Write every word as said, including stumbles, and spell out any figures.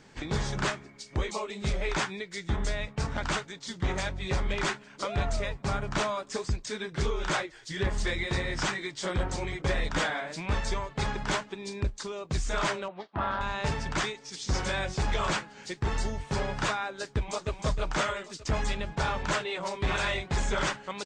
You should love it way more than you hate it, nigga. You mad? I thought that you be happy I made it. I'm that cat by the bar, toasting to the good life. You that faggot ass nigga tryna pull me back, guys. My junk get the bumpin' in the club, it's on. I'm with my eyes, your bitch, if she smash, she gone. Hit the roof on fire, let the mother mother burn. Just talking about money, homie, I ain't concerned. I'm